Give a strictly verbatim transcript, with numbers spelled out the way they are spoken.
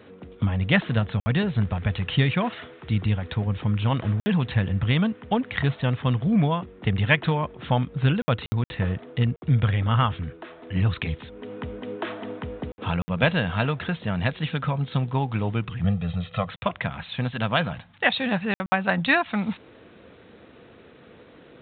Meine Gäste dazu heute sind Babette Kirchhoff, die Direktorin vom John and Will Hotel in Bremen, und Christian von Rumor, dem Direktor vom The Liberty Hotel in Bremerhaven. Los geht's! Hallo Babette, hallo Christian, herzlich willkommen zum Go Global Bremen Business Talks Podcast. Schön, dass ihr dabei seid. Ja, schön, dass wir dabei sein dürfen.